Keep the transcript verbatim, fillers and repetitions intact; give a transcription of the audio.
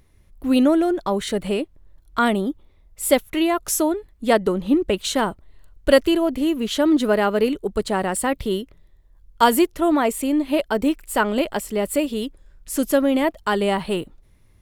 Quinolone औषधे आणि ceftriaxone या दोन्हींपेक्षा प्रतिरोधी विषमज्वरावरील उपचारासाठी अझिथ्रोमायसिन हे अधिक चांगले असल्याचेही सुचविण्यात आले आहे.